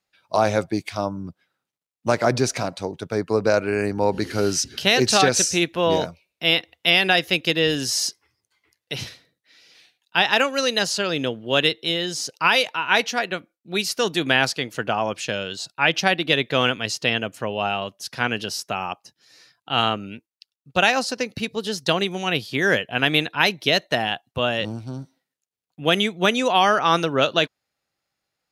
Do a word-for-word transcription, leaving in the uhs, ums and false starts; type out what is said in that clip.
I have become like, I just can't talk to people about it anymore because can't it's talk just, to people. Yeah. And, and I think it is, I, I don't really necessarily know what it is. I, I tried to, we still do masking for Dollop shows. I tried to get it going at my stand-up for a while. It's kind of just stopped. Um, but I also think people just don't even want to hear it. And I mean, I get that, but mm-hmm. when you, when you are on the road, like